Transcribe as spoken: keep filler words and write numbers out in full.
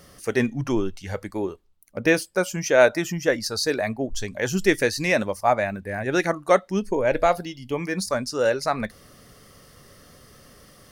for den udåd, de har begået. Og det, der synes jeg, det synes jeg i sig selv er en god ting. Og jeg synes, det er fascinerende, hvor fraværende det er. Jeg ved ikke, har du et godt bud på? Er det bare fordi, de dumme venstreorienterede alle sammen er